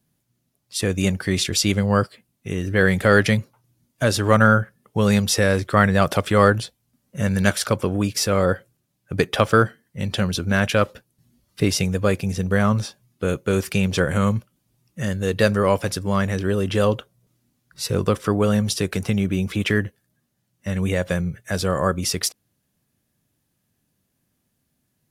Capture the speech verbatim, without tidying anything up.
So the increased receiving work is very encouraging. As a runner, Williams has grinded out tough yards, and the next couple of weeks are a bit tougher in terms of matchup, facing the Vikings and Browns, but both games are at home, and the Denver offensive line has really gelled. So look for Williams to continue being featured, and we have him as our R B sixteen.